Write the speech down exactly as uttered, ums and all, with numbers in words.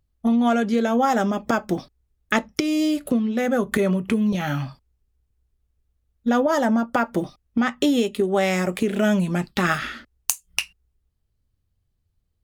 Ongolo dye lawala ma papo atir kun lebe okemo tung nyango. Lawala ma papo ma iye kiwero ki rangi matar.